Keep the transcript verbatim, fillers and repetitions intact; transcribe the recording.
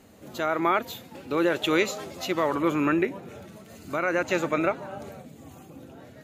चार मार्च दो हज़ार चौबीस छिपावड़ लहसुन मंडी बारह हजार छः सौ पंद्रह।